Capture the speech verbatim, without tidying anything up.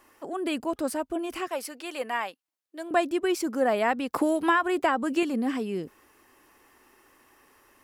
उन्दै गथ'साफोरनि थाखायसो गेलेनाय। नोंबायदि बैसोगोराया बेखौ माब्रै दाबो गेलेनो हायो?